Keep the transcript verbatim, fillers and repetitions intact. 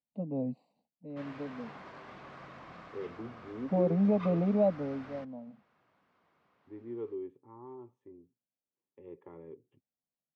dois. D L D dois. É, do Google. Coringa Delírio A dois é o nome. Delírio A dois. Ah, sim. É, cara,